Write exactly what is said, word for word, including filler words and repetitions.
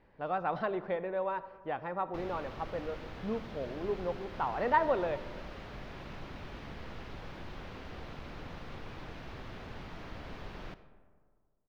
แล้วก็สามารถรีเควสได้ด้วยว่าอยากให้ผ้าปูที่นอนเนี่ยพับเป็นรูปหงส์รูปนกรูปเต่าอันนี้ได้หมดเลย